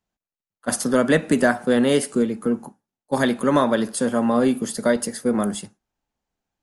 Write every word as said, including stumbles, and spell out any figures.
Kas ta tuleb leppida või on eeskujulikul kohalikul omavalitsusel oma õiguste kaitseks võimalusi?